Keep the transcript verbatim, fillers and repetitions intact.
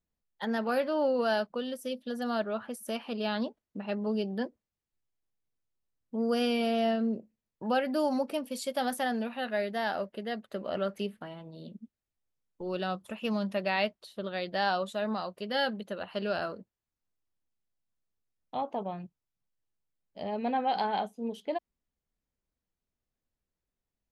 انا برضو كل صيف لازم اروح الساحل، يعني بحبه جدا. وبرضو ممكن في الشتاء مثلا نروح الغردقة او كده، بتبقى لطيفة يعني. ولما بتروحي منتجعات في الغردقة او شرم او كده بتبقى حلوة قوي. اه طبعا. آه، ما انا بقى اصل المشكله.